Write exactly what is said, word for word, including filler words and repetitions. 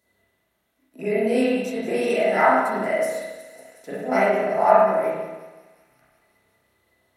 You need to be an optimist to play the lottery.